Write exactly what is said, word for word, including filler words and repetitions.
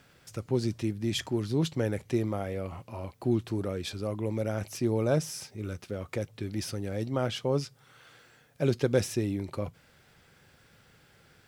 ezt a pozitív diskurzust, melynek témája a kultúra és az agglomeráció lesz, illetve a kettő viszonya egymáshoz. Előtte beszéljünk a